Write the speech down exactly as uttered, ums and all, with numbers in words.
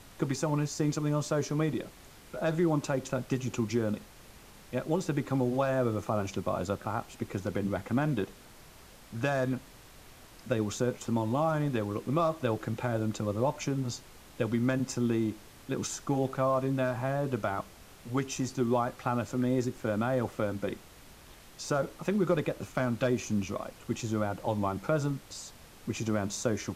Could be someone who's seen something on social media. But everyone takes that digital journey. Yeah, once they become aware of a financial advisor, perhaps because they've been recommended, then they will search them online, they will look them up, they'll compare them to other options. There'll be mentally a little scorecard in their head about which is the right planner for me. Is it firm A or firm B? So I think we've got to get the foundations right, which is around online presence, which is around social